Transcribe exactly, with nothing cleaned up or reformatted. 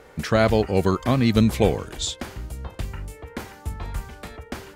and travel over uneven floors.